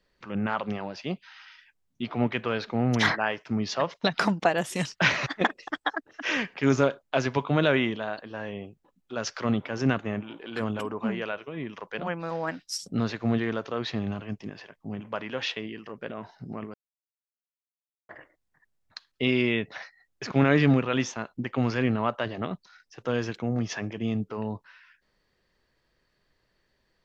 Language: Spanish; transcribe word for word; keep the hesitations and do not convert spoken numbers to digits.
ejemplo, en Narnia o así, y como que todo es como muy light, muy soft. La comparación. Que usa, hace poco me la vi, la, la de las crónicas de Narnia, el, el león, la bruja y el largo y el ropero. Muy, muy bueno. No sé cómo llegué la traducción en Argentina, será como el Bariloche y el ropero o algo así. Eh, es como una visión muy realista de cómo sería una batalla, ¿no? O sea, todo debe ser como muy sangriento.